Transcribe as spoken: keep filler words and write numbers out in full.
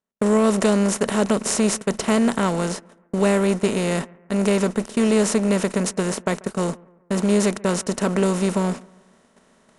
The roar of guns that had not ceased for ten hours wearied the ear and gave a peculiar significance to the spectacle, as music does to tableaux vivants.